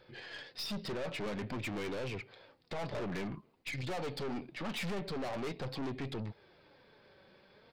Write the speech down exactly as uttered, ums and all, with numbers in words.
Si t'es là, tu vois, à l'époque du Moyen-Âge, t'as un problème, tu viens avec ton. Tu vois, tu viens avec ton armée, t'as ton épée, ton bouclier.